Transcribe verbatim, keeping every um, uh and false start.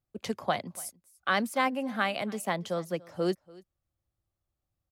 to Quince. I'm snagging high-end essentials like cozy